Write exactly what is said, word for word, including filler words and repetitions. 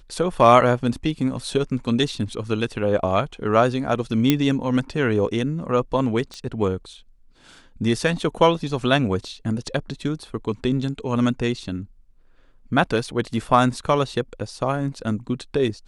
So far I have been speaking of certain conditions of the literary art arising out of the medium or material in or upon which it works. The essential qualities of language and its aptitudes for contingent ornamentation. Matters which define scholarship as science and good taste.